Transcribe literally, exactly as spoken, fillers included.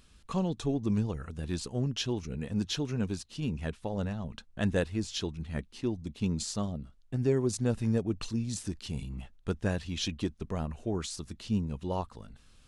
Conall told the miller that his own children and the children of his king had fallen out, and that his children had killed the king's son, and there was nothing that would please the king but that he should get the brown horse of the king of Lochlin.